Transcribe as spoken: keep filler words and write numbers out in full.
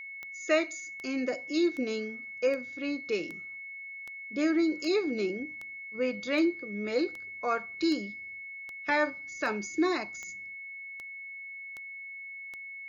sets in the evening every day. During evening, we drink milk or tea, have some snacks,